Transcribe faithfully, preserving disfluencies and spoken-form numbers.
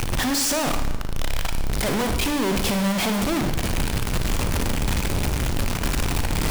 How so? At what period can that have been?